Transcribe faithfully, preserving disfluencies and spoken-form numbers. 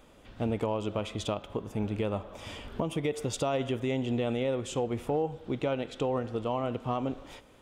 and the guys would basically start to put the thing together. Once we get to the stage of the engine down the air that we saw before, we'd go next door into the dyno department